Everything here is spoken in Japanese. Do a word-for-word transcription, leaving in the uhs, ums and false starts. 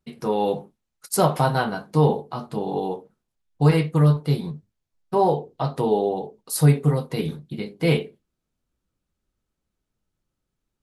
えっと、普通はバナナと、あと、ホエイプロテインと、あと、ソイプロテイン入れて、